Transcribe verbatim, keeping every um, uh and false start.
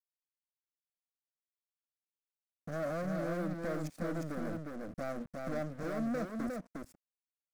Ha, öyle öyle tercihleri böyle. Yani beğenmezsin.